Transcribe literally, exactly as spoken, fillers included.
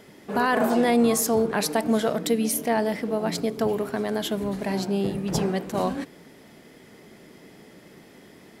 Barwne, nie są aż tak może oczywiste, ale chyba właśnie to uruchamia naszą wyobraźnię i widzimy to